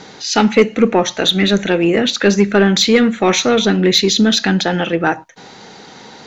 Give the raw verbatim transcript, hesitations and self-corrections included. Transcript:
S'han fet propostes més atrevides que es diferencien força dels anglicismes que ens han arribat.